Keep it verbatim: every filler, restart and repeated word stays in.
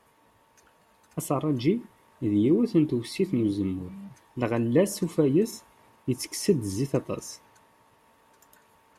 Aseṛṛaǧi d yiwet n twessit n uzemmur, lɣella s ufayes, yettekkes-d zzit aṭas.